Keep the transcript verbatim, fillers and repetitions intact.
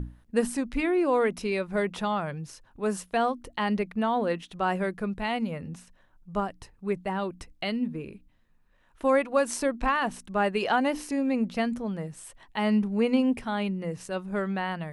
The superiority of her charms was felt and acknowledged by her companions, but without envy, for it was surpassed by the unassuming gentleness and winning kindness of her manner.